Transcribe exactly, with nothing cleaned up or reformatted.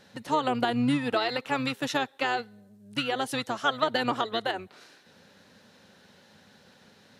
betala dem där nu då? Eller kan vi försöka dela så vi tar halva den och halva den?